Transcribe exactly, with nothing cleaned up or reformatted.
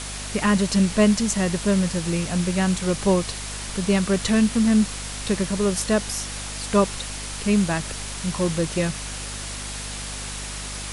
The adjutant bent his head affirmatively and began to report, but the Emperor turned from him, took a couple of steps, stopped, came back, and called Berthier.